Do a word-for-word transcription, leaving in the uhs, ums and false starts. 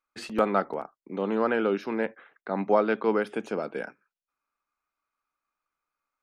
joandakoa, Donibane Lohizune kanpoaldeko beste etxe batean.